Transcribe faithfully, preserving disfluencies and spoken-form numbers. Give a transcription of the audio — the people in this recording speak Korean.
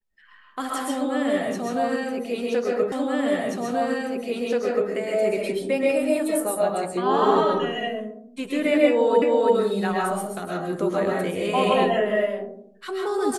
아, 저는, 저는 저는 개인적으로, 저는, 저는 개인적으로 그때 되게 빅뱅 아, 팬이었었어가지고, 네. 지드래곤이 나왔었잖아, 무도가 어, 여제에. 네네. 한 번은